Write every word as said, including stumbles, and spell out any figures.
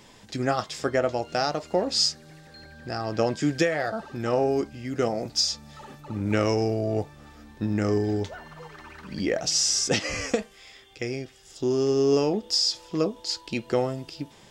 Do not forget about that, of course. Now, don't you dare. No, you don't. No. No. Yes. Okay, floats, floats. Keep going, keep